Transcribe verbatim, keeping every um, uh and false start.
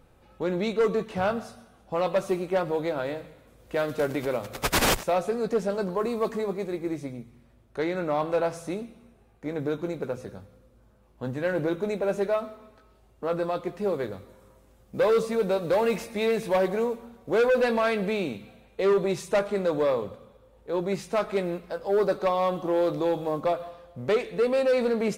When we go to camps, ਹੁਣ ਆਪਾਂ ਸਿੱਖੀ ਕੈਂਪ ਹੋ ਕੇ ਆਏ ਆ, ਕੈਂਪ ਚੜ੍ਹਦੀ ਕਲਾ ਸਾਧ ਸੰਗਤ। ਉੱਥੇ ਸੰਗਤ ਬੜੀ ਵੱਖਰੀ ਵੱਖਰੀ ਤਰੀਕੇ ਦੀ ਸੀਗੀ। ਕਈਆਂ ਨੂੰ ਨਾਮ ਦਾ ਰਸ ਸੀ, ਕਈਆਂ ਨੂੰ ਬਿਲਕੁਲ ਨਹੀਂ ਪਤਾ ਸੀਗਾ। ਹੁਣ ਜਿਹਨਾਂ ਨੂੰ ਬਿਲਕੁਲ ਨਹੀਂ ਪਤਾ ਸੀਗਾ ਉਹਨਾਂ ਦਾ ਦਿਮਾਗ ਕਿੱਥੇ ਹੋਵੇਗਾ? Those who don't experience Waheguru, where will their mind be? It will be stuck in the world. It will be stuck in all the calm, krodh, lobh, mahankar. They may not even be